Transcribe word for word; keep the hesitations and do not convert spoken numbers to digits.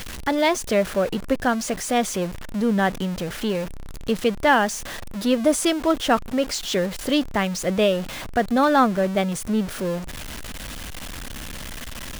Unless therefore it becomes excessive, do not interfere. If it does, give the simple chalk mixture three times a day, but no longer than is needful.